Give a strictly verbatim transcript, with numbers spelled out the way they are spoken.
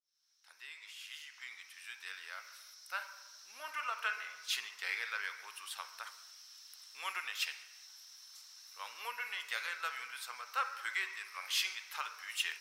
단대기 시집경기 뒤주델이야 다 몬도 랍다네 신이 개gel랍야 고주 삽다 몬도네 신 롱몬도네 개gel랍 용도 삼았다 벽에 대랑 신기 탈 뷰체